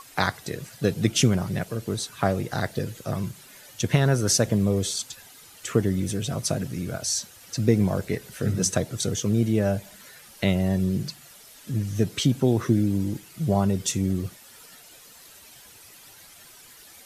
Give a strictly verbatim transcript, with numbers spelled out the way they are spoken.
active. The, the QAnon network was highly active. Um, Japan has the second most Twitter users outside of the U S. It's a big market for mm-hmm. this type of social media. And the people who wanted to